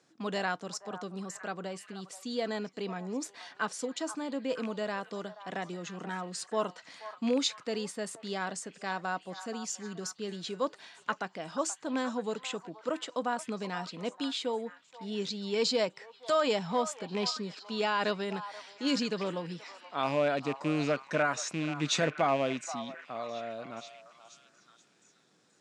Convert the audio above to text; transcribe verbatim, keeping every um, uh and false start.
Moderátor sportovního zpravodajství v C N N Prima News a v současné době i moderátor radiožurnálu Sport. Muž, který se s P R setkává po celý svůj dospělý život a také host mého workshopu Proč o vás novináři nepíšou, Jiří Ježek. To je host dnešních P R ovin. Jiří, to bylo dlouhý. Ahoj a děkuji za krásný, vyčerpávající, ale na...